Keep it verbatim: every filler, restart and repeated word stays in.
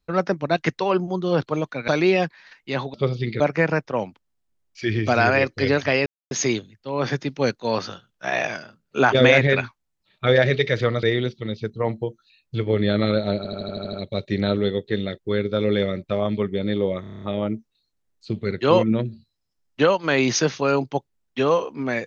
una temporada que todo el mundo después lo cargaba, salía y a jugar Cosas increíbles. Guerra de Trump Sí, para sí, ver que yo recuerdo. le caía encima y todo ese tipo de cosas. Eh, las Y había metras. gente, había gente que hacía unas increíbles con ese trompo, lo ponían a, a- a patinar, luego que en la cuerda lo levantaban, volvían y lo bajaban. Super Yo, cool, ¿no? yo me hice fue un poco, yo me